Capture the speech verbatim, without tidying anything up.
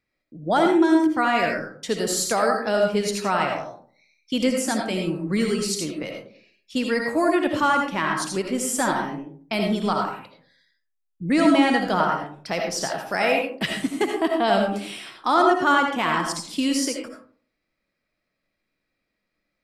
One month prior to the start of his trial, he did something really stupid. He recorded a podcast with his son, and he lied. Real man of God type of stuff, right? um, on the podcast, Cusick